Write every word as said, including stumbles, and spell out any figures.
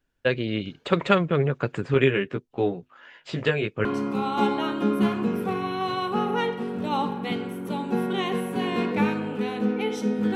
갑자기 청천벽력 같은 소리를 듣고 심장이 벌